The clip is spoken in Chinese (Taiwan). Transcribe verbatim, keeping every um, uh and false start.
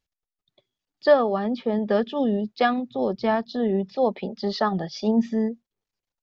这完全得助于将作家置于作品之上的心思。